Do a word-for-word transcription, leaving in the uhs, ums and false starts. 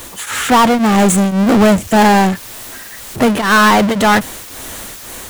fraternizing with uh, the guy, the dark